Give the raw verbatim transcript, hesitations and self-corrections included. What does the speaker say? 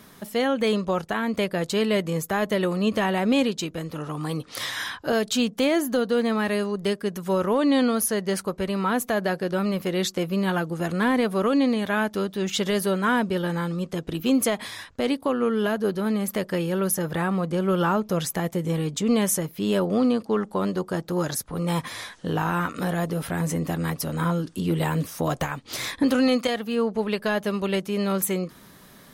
La fel de importante ca cele din Statele Unite ale Americii pentru români. Citez, Dodone mai rău decât Voronin, o să descoperim asta dacă, Doamne ferește, vine la guvernare. Voronin era totuși rezonabil în anumite privințe. Pericolul la Dodon este că el o să vrea modelul altor state din regiune să fie unicul conducător, spune la Radio France Internațional Iulian Fota. Într-un interviu publicat în buletinul